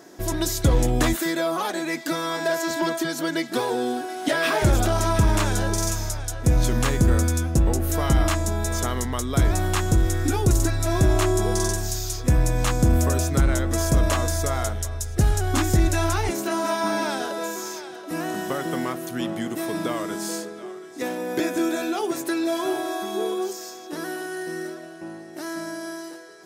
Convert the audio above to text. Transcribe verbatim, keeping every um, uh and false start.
from the stove. They say the harder they come, that's the small tears when they go. Yeah, highest the highs. Jamaica, oh five, time of my life. Lowest the lows. First night I ever slept outside. We see the highest the highs. The birth of my three beautiful daughters. Been through the lowest the lows.